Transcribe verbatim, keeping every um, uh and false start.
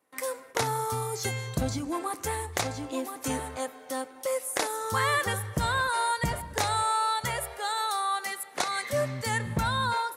Composure, told you one more time, told you one more time. If you effed up, it's on. When it's gone, it's gone, it's gone, it's gone. You did wrong.